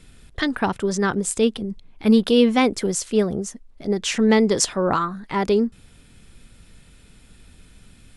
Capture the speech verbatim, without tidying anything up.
Pencroft was not mistaken, and he gave vent to his feelings in a tremendous hurrah, adding,